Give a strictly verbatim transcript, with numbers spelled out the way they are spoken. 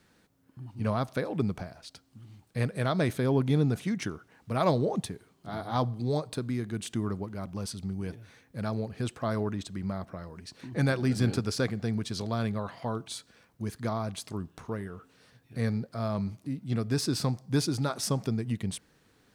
Mm-hmm. You know, I've failed in the past, mm-hmm. and, and I may fail again in the future, but I don't want to. I, I want to be a good steward of what God blesses me with, yeah. and I want his priorities to be my priorities. Mm-hmm. And that leads into the second thing, which is aligning our hearts with God's through prayer. Yeah. And, um, you know, this is some, this is not something that you can